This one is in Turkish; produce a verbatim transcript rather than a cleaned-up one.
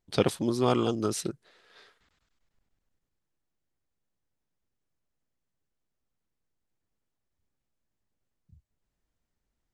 Tarafımız var lan nasıl?